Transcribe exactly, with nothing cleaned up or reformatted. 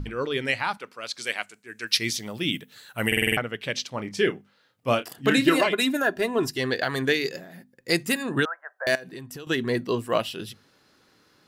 early, and they have to press because they have to. They're, they're chasing a lead. I mean, it's kind of a catch twenty-two. But but even right. but even that Penguins game, I mean, they it didn't really get bad until they made those rushes.